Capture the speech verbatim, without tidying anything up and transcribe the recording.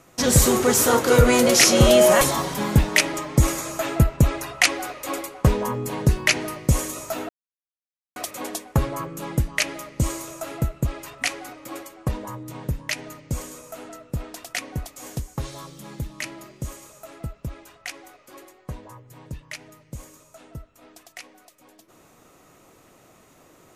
Just super soaker in the sheets.